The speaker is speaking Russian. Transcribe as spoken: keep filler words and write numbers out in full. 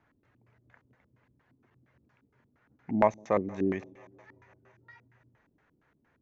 Масса девять.